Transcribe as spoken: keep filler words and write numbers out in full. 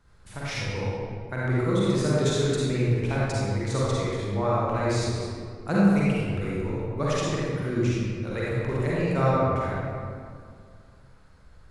fashionable, and because it is understood to mean the planting of exotic and wild places, unthinking people rush to the conclusion that they can put any garden plant